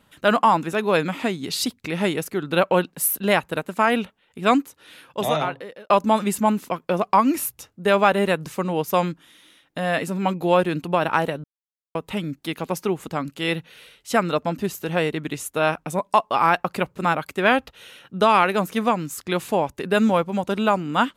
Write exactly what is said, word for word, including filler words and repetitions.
Det er noe annet hvis jeg går inn med høye, skikkelig høye skuldre og leter etter feil, ikke sant? Og så er det at man, hvis man, altså angst, det å være redd for noe som, eh, liksom, man går rundt og bare er redd og tenker katastrofetanker, kjenner at man puster høyere i brystet, altså er, at kroppen er aktivert, da er det ganske vanskelig å få til, den må jo på en måte lande,